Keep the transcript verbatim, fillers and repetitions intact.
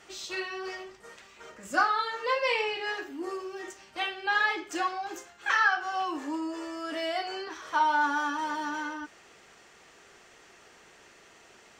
should, 'cause I'm made of wood and I don't have a wooden heart.